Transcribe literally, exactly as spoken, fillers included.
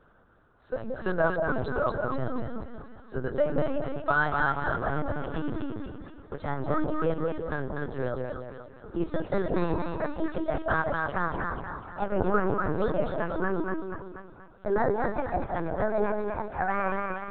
Thanks enough themselves, so that they may buy out the land of Hades, which I'm going to give his son Israel. You shall send men for each of their father's tribes, every one one leader from among them. The Moses has from the wilderness of Haran